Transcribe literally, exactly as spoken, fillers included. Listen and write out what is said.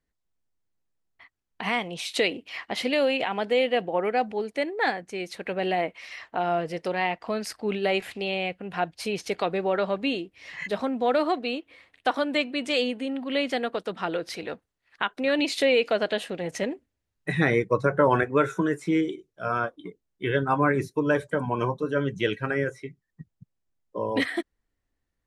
হ্যাঁ, নিশ্চয়ই। আসলে ওই আমাদের বড়রা বলতেন না যে ছোটবেলায়, আহ, যে তোরা এখন স্কুল লাইফ নিয়ে এখন ভাবছিস যে কবে বড় হবি, যখন বড় হবি তখন দেখবি যে এই দিনগুলোই যেন কত ভালো ছিল। আপনিও নিশ্চয়ই এই কথাটা শুনেছেন। হ্যাঁ, এই কথাটা অনেকবার শুনেছি। আহ ইভেন আমার স্কুল লাইফটা মনে হতো যে আমি জেলখানায় আছি। তো